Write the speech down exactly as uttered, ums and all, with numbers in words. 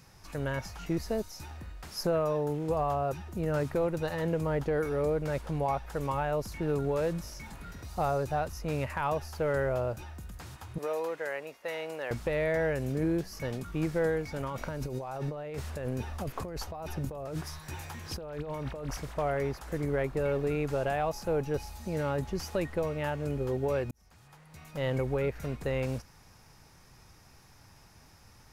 in Massachusetts. So, uh, you know, I go to the end of my dirt road and I can walk for miles through the woods uh, without seeing a house or a road or anything. There are bear and moose and beavers and all kinds of wildlife, and of course lots of bugs. So I go on bug safaris pretty regularly, but I also just, you know, I just like going out into the woods and away from things.